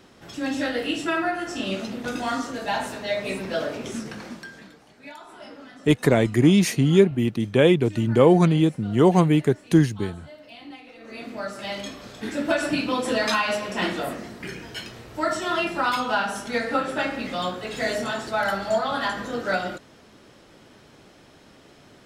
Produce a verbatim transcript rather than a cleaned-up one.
to ensure that each member of the team can perform to the best of their capabilities. Ik krijg gries hier bij het idee dat die dogenieten nog een week thuis binnen. To push people to their highest potential. Fortunately for all of us, we are coached by people that care as much about our moral and ethical growth